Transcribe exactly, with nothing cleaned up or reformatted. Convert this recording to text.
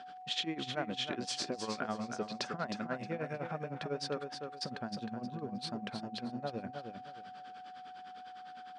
She vanishes several hours at a time, and I hear her humming to herself, sometimes in one room, sometimes in another.